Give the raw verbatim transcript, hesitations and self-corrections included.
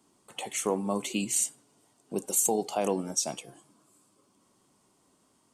Architectural motif with the full title in the center.